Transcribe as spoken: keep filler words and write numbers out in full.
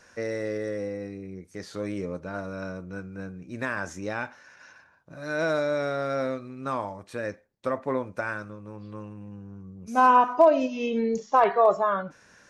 eh, che so io, da- da- da- in Asia, eh, no, cioè troppo lontano. non- non- Ma poi mh, sai cosa anche?